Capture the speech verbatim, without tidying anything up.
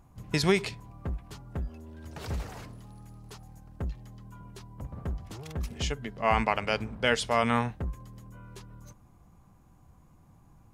He's weak. He should be. Oh, I'm bottom bed. Their spot now.